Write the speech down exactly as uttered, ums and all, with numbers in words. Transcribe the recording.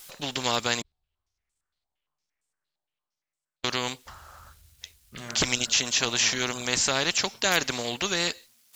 buldum abi, hani diyorum, Evet. kimin için çalışıyorum vesaire, çok derdim oldu ve